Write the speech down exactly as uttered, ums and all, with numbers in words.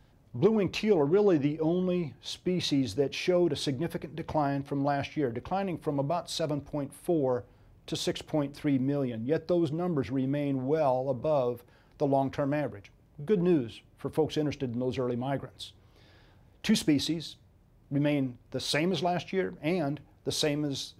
Blue-winged teal are really the only species that showed a significant decline from last year, declining from about seven point four to six point three million. Yet those numbers remain well above the long-term average. Good news for folks interested in those early migrants. Two species remain the same as last year and the same as